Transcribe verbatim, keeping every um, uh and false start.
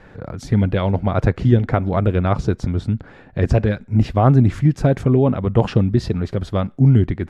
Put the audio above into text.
als jemand, der auch nochmal attackieren kann, wo andere nachsetzen müssen. Jetzt hat er nicht wahnsinnig viel Zeit verloren, aber doch schon ein bisschen. Und ich glaube, es waren unnötige